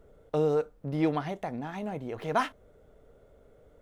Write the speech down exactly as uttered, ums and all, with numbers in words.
เออดีลมาให้แต่งหน้าให้หน่อยดีโอเคปะ